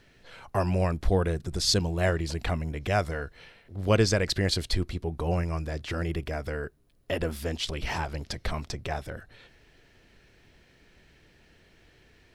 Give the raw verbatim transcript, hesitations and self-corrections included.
are more important than the similarities in coming together. What is that experience of two people going on that journey together and eventually having to come together?